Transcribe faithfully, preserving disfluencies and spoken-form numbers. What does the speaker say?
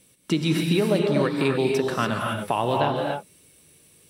Did you feel like you were able to kind of follow that?